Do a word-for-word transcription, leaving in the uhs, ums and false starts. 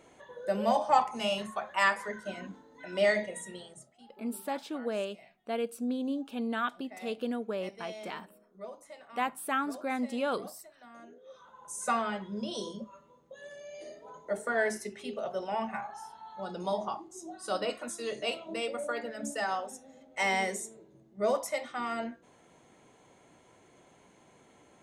The Mohawk name for African Americans means people in such a way that its meaning cannot be taken away by death. That sounds grandiose. Shawnee refers to people of the Longhouse, or the Mohawks. So they consider they, they refer to themselves as Rotenhan